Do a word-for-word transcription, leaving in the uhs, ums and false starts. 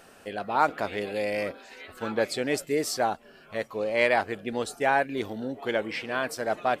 E la banca per eh, la fondazione stessa, ecco, era per dimostrargli comunque la vicinanza da parte